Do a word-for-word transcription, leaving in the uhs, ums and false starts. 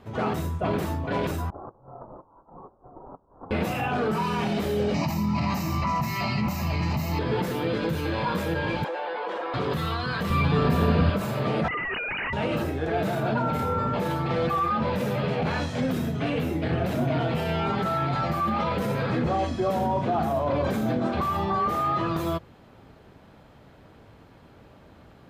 Just the way. Yeah, right. Give up your vows.